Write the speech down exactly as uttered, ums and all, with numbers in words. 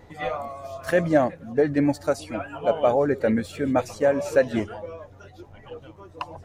Très bien, belle démonstration ! La parole est à Monsieur Martial Saddier.